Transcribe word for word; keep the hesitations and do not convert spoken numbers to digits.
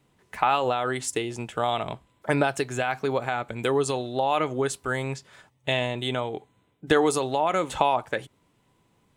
Kyle Lowry stays in Toronto. And that's exactly what happened. There was a lot of whisperings and, you know, there was a lot of talk that